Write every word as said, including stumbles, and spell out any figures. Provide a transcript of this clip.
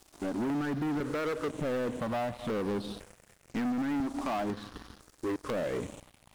that we may be the better prepared for thy service. In the name of Christ we pray.